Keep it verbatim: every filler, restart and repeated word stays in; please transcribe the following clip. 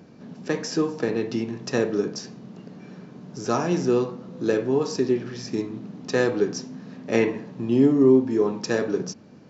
Fexofenadine Tablets Xyzal Levocetirizine Tablets and Neurobion Tablets